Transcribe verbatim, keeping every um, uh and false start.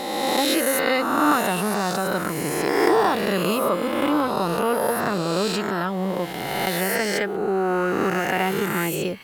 Aș trebui făcut primul control oftalmologic la un ochi. Aș vrea să încep cu următoarea afirmație.